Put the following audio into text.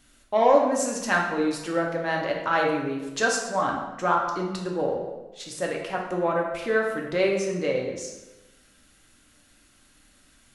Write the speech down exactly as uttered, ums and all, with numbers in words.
Old Missus Temple used to recommend an ivy leaf, just one, dropped into the bowl. She said it kept the water pure for days and days.